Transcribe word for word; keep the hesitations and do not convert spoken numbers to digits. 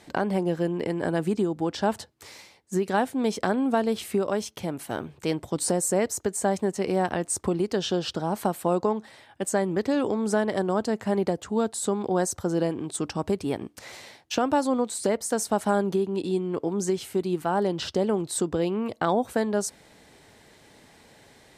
Anhängerinnen in einer Videobotschaft: Sie greifen mich an, weil ich für euch kämpfe. Den Prozess selbst bezeichnete er als politische Strafverfolgung, als sein Mittel, um seine erneute Kandidatur zum U S-Präsidenten zu torpedieren. Trump also nutzt selbst das Verfahren gegen ihn, um sich für die Wahl in Stellung zu bringen, auch wenn das